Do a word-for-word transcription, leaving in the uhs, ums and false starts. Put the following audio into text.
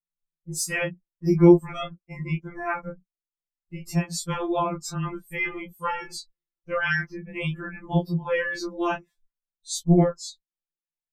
Instead, they go for them and make them happen. They tend to spend a lot of time with family and friends. They're active and anchored in multiple areas of life. Sports,